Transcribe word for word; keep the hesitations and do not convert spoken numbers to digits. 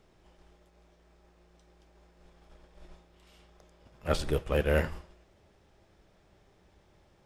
That's a good play there.